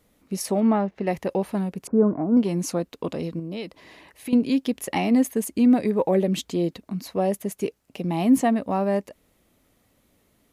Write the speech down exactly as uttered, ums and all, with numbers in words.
wieso man vielleicht eine offene Beziehung eingehen sollte oder eben nicht, finde ich, gibt es eines, das immer über allem steht. Und zwar ist das die gemeinsame Arbeit